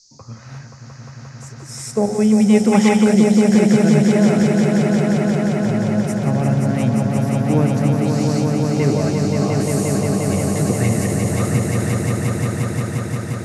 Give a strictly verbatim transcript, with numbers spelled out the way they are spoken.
そういう意味で言うと、しっかり伝わらないのではあります。ちょっと大変ですけど。